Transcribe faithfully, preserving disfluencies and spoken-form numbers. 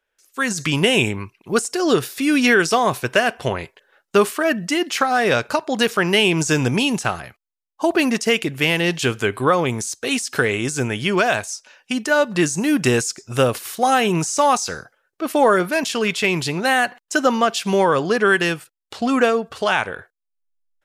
Frisbee name was still a few years off at that point, though Fred did try a couple different names in the meantime. Hoping to take advantage of the growing space craze in the U S, he dubbed his new disc the Flying Saucer, before eventually changing that to the much more alliterative Pluto Platter.